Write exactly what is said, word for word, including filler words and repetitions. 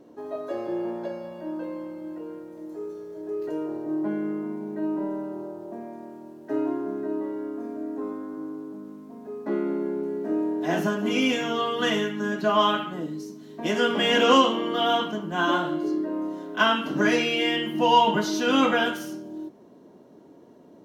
As I kneel in the darkness, in the middle of the night, I'm praying for assurance